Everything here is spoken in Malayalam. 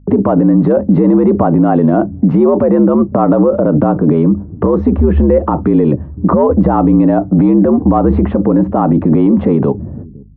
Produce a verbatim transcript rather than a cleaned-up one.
പതിനഞ്ച് ജനുവരി പതിനാലിന് ജീവപര്യന്തം തടവ് റദ്ദാക്കുകയും പ്രോസിക്യൂഷന്റെ അപ്പീലിൽ ഖോ ജാബിങ്ങിന് വീണ്ടും വധശിക്ഷ പുനഃസ്ഥാപിക്കുകയും ചെയ്തു.